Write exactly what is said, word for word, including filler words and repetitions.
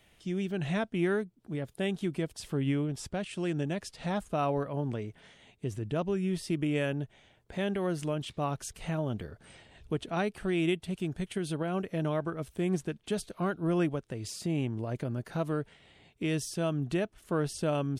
You even happier. We have thank you gifts for you, especially in the next half hour only, is the W C B N Pandora's Lunchbox calendar, which I created taking pictures around Ann Arbor of things that just aren't really what they seem. Like on the cover is some dip for some